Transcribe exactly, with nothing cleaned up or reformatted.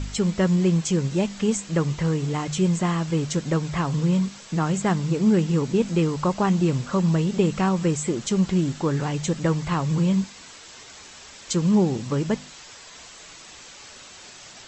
Trung tâm linh trưởng Yekis đồng thời là chuyên gia về chuột đồng thảo nguyên, nói rằng những người hiểu biết đều có quan điểm không mấy đề cao về sự trung thủy của loài chuột đồng thảo nguyên. Chúng ngủ với bất